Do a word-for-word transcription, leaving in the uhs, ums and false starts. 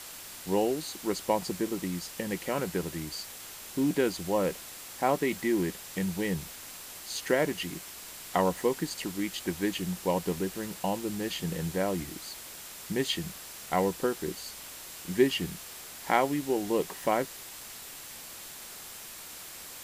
Roles, responsibilities, and accountabilities. Who does what, how they do it, and when. Strategy. Our focus to reach the vision while delivering on the mission and values. Mission. Our purpose. Vision. How we will look five